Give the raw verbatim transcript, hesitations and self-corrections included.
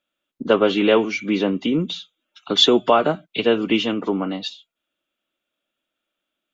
De basileus bizantins, el seu pare era d'origen romanès.